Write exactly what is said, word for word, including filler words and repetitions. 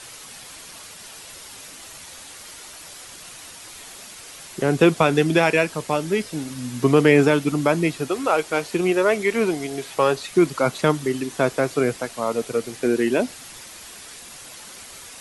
Yani tabii pandemide her yer kapandığı için buna benzer durum ben de yaşadım da arkadaşlarımı yine ben görüyordum, gündüz falan çıkıyorduk. Akşam belli bir saatten sonra yasak vardı hatırladığım kadarıyla.